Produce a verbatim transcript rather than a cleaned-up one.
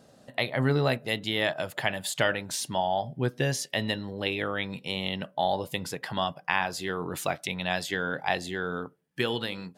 I, I really like the idea of kind of starting small with this and then layering in all the things that come up as you're reflecting and as you're, as you're building